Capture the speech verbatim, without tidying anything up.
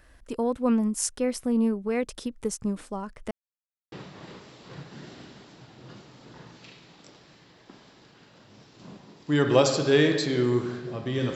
The old woman scarcely knew where to keep this new flock. We are blessed today to uh, be in the